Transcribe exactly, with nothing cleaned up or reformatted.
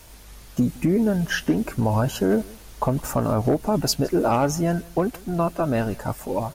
Die Dünen-Stinkmorchel kommt von Europa bis Mittelasien und Nordamerika vor.